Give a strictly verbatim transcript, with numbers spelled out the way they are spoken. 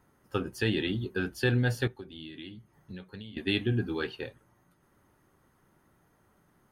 Teqqel d tayri d talemmast akked yiri, nekkni d ilel d wakal.